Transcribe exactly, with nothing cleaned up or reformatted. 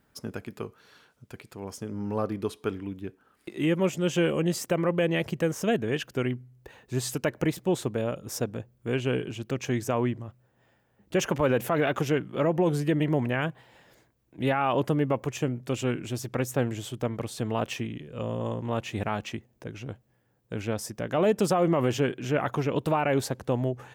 vlastne takíto, takíto vlastne mladí, dospelí ľudia. Je možno, že oni si tam robia nejaký ten svet, vieš, ktorý, že si to tak prispôsobia sebe, vieš, že, že to, čo ich zaujíma. Ťažko povedať, fakt, akože Roblox ide mimo mňa, ja o tom iba počujem to, že, že si predstavím, že sú tam proste mladší, uh, mladší hráči, takže, takže asi tak. Ale je to zaujímavé, že, že akože otvárajú sa k tomu,